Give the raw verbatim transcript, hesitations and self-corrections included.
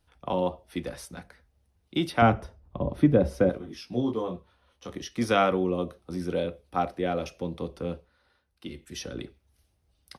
a Fidesznek. Így hát a Fidesz szervezés módon csak és kizárólag az Izrael párti álláspontot képviseli.